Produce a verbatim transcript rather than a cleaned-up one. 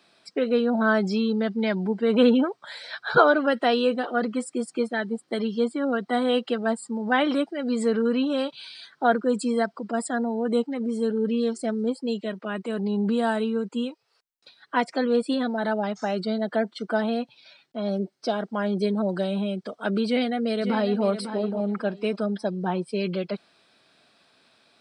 इस पे गई हूँ, हाँ जी मैं अपने अब्बू पे गई हूँ। और बताइएगा और किस किस के साथ इस तरीके से होता है कि बस मोबाइल देखना भी ज़रूरी है और कोई चीज़ आपको पसंद हो वो देखना भी ज़रूरी है, उसे हम मिस नहीं कर पाते और नींद भी आ रही होती है। आजकल वैसे ही हमारा वाईफाई जो है ना कट चुका है, चार पाँच दिन हो गए हैं। तो अभी जो है ना मेरे भाई हॉटस्पॉट ऑन करते तो हम सब भाई से डेटा